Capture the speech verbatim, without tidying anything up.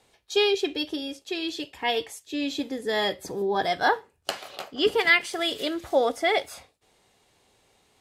choose your bickies, choose your cakes, choose your desserts, whatever. You can actually import it